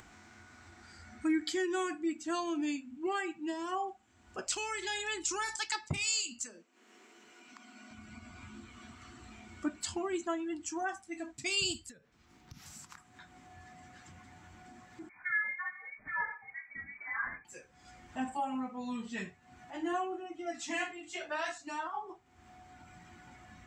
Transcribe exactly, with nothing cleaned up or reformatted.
Well, you cannot be telling me right now. But Tori's not even dressed like a Pete! But Tori's not even dressed like a Pete! That Final Revolution. And now we're gonna get a championship match now?